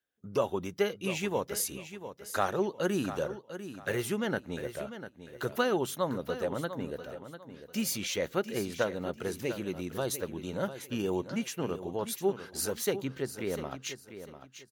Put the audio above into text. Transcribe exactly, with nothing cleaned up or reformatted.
Доходите и живота си. Карл Рийдър. Резюме на книгата. Каква е основната тема на книгата? Ти си шефът е издадена през две хиляди и двадесета година и е отлично ръководство за всеки предприемач.